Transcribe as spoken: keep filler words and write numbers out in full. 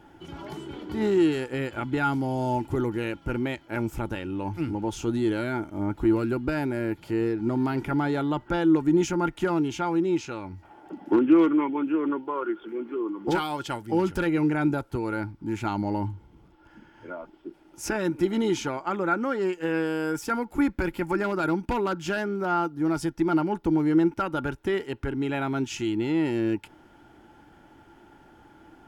E, e abbiamo quello che per me è un fratello, mm. lo posso dire, eh? A cui voglio bene, che non manca mai all'appello, Vinicio Marchioni. Ciao Vinicio. Buongiorno, buongiorno Boris, buongiorno. buongiorno. Ciao, ciao Vinicio. Oltre che un grande attore, diciamolo. Grazie. Senti Vinicio, allora noi eh, siamo qui perché vogliamo dare un po' l'agenda di una settimana molto movimentata per te e per Milena Mancini. Eh,